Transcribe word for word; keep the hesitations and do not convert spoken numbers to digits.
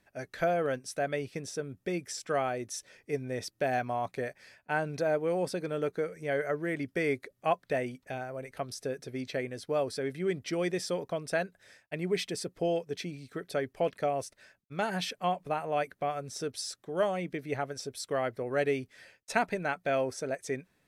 occurrence. They're making some big strides in this bear market, and uh, we're also going to look at, you know, a really big update uh, when it comes to, to VeChain as well. So if you enjoy this sort of content and you wish to support the Cheeky Crypto podcast, mash up that like button, subscribe if you haven't subscribed already, tap in that bell, selecting